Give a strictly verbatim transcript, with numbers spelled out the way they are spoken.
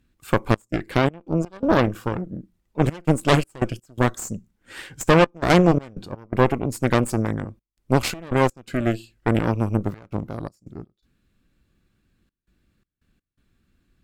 Verpasst ihr keine unserer neuen Folgen und helft uns gleichzeitig zu wachsen. Es dauert nur einen Moment, aber bedeutet uns eine ganze Menge. Noch schöner wäre es natürlich, wenn ihr auch noch eine Bewertung dalassen würdet.